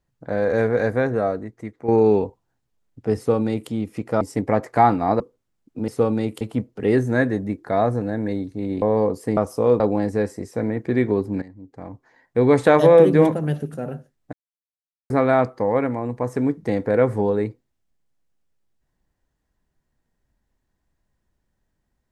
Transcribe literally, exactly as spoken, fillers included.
É, é, é verdade. Tipo, a pessoa meio que fica sem praticar nada. A pessoa meio que que presa, né? Dentro de casa, né? Meio que só, sem só algum exercício. É meio perigoso mesmo. Então, eu É gostava de perigoso uma pra mente do cara. coisa aleatória, mas eu não passei muito tempo. Era vôlei.